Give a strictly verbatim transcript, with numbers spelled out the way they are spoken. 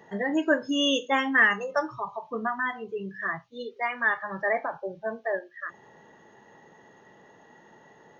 เรื่องที่คุณพี่แจ้งมานี่ต้องขอขอบคุณมากๆจริงๆค่ะที่แจ้งมาทางเราจะได้ปรับปรุงเพิ่มเติมค่ะ